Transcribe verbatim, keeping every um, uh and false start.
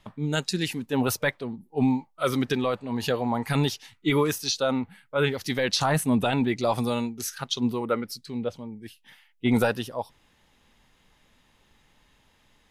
Natürlich mit dem Respekt um, um, also mit den Leuten um mich herum. Man kann nicht egoistisch dann, weiß ich, auf die Welt scheißen und seinen Weg laufen, sondern das hat schon so damit zu tun, dass man sich gegenseitig auch